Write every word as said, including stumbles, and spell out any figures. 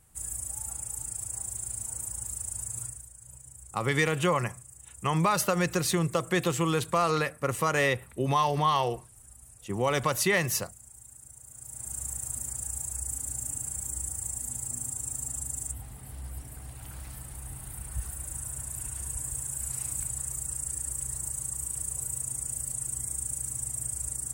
Avevi ragione. Non basta mettersi un tappeto sulle spalle per fare umau mau. Ci vuole pazienza.